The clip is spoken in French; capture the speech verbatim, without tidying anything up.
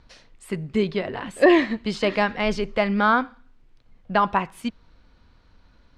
C'est dégueulasse. Puis j'étais comme, hey, j'ai tellement d'empathie.